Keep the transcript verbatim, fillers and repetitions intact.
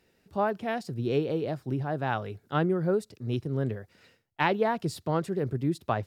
Podcast of the A A F Lehigh Valley. I'm your host, Nathan Linder. AdYak is sponsored and produced by